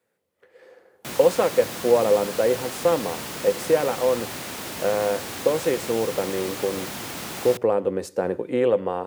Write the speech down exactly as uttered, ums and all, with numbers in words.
Osakepuolella on tätä ihan sama. Et siellä on ää, tosi suurta niin kun, kuplaantumista ja niin kun ilmaa